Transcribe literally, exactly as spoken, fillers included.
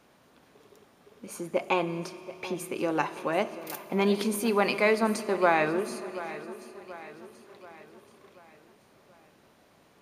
This is the end piece that you're left with. And then you can see when it goes onto the rose,